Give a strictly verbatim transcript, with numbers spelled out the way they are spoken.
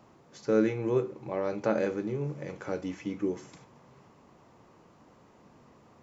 Stirling Road Maranta Avenue and Cardifi Grove